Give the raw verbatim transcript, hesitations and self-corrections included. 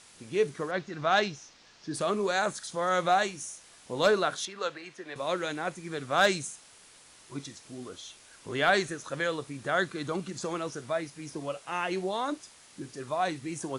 to give correct advice to someone who asks for advice. Not to give advice which is foolish. Don't give someone else advice based on what I want. You have to advise based on what